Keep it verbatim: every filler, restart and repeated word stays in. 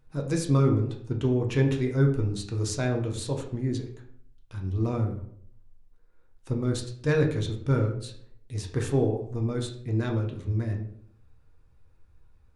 At this moment the door gently opens to the sound of soft music, and lo! the most delicate of birds is before the most enamoured of men.